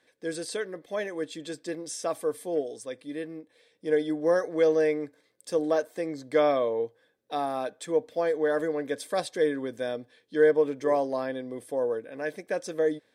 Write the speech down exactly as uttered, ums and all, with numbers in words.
there's a certain point at which you just didn't suffer fools. Like you didn't, you know, you weren't willing to let things go uh, to a point where everyone gets frustrated with them. You're able to draw a line and move forward. And I think that's a very